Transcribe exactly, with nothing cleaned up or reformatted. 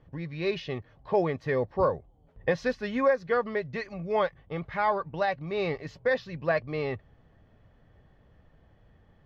abbreviation COINTELPRO. And since the U S government didn't want empowered black men, especially black men,